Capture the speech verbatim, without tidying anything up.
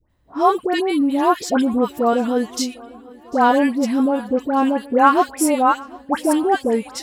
हम कनि निराश अनुभव कऽ रहल छी कारण जे हमर दोकानक ग्राहक सेवा असंगत अछि।